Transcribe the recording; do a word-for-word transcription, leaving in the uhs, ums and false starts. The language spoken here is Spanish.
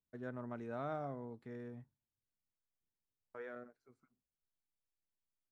haya normalidad o que vaya.